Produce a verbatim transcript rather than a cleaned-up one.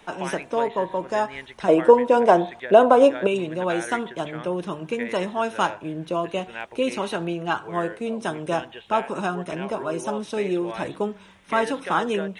二十多個國家提供將近兩百億美元嘅衛生、人道同經濟開發援助嘅基礎上面額外捐贈嘅，包括向緊急衛生需要提供快速反應